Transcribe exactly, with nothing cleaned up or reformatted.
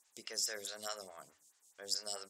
because there's another one. There's another